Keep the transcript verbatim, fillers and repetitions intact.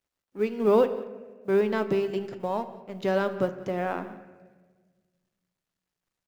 Ring Road, Marina Bay Link Mall, and Jalan Bahtera.